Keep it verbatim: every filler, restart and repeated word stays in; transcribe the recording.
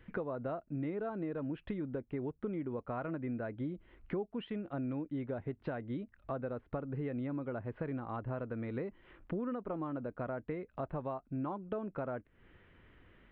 ವಾದ ನೇರ ನೇರ ಮುಷ್ಟಿಯುದ್ಧಕ್ಕೆ ಒತ್ತು ನೀಡುವ ಕಾರಣದಿಂದಾಗಿ ಕ್ಯೋಕುಶಿನ್ ಅನ್ನು ಈಗ ಹೆಚ್ಚಾಗಿ ಅದರ ಸ್ಪರ್ಧೆಯ ನಿಯಮಗಳ ಹೆಸರಿನ ಆಧಾರದ ಮೇಲೆ ಪೂರ್ಣ ಪ್ರಮಾಣದ ಕರಾಟೆ ಅಥವಾ ನಾಕ್ಡೌನ್ ಕರಾಟೆ